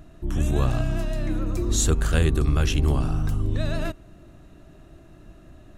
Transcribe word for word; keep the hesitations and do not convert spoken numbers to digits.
Pouvoir, secret de magie noire.